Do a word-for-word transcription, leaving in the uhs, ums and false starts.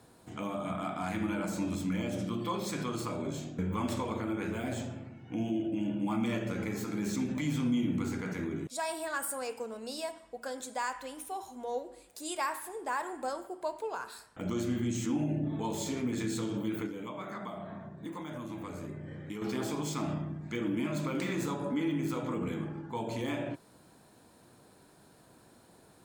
a, a, a remuneração dos médicos, de todo o setor de saúde. Vamos colocar, na verdade, um, um, uma meta, que é estabelecer um piso mínimo para essa categoria. Já em relação à economia, o candidato informou que irá fundar um banco popular. Em dois mil e vinte e um, o auxílio emergencial do governo federal vai acabar. E como é que nós vamos fazer? Eu tenho a solução, pelo menos para minimizar, minimizar o problema. Qual que é?